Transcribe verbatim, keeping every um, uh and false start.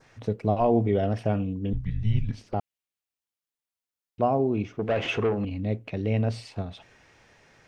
بتطلعوا بيبقى مثلا من بالليل الساعة، يطلعوا يشوفوا بقى الشروق من هناك. كان ليا ناس